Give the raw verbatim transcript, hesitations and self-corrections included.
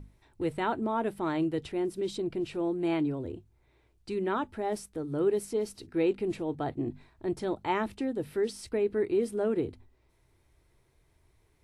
without modifying the transmission control manually. Do not press the Load Assist grade control button until after the first scraper is loaded.